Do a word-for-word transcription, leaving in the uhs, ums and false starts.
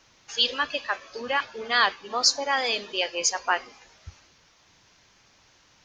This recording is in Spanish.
afirma que captura una atmósfera de embriaguez apática.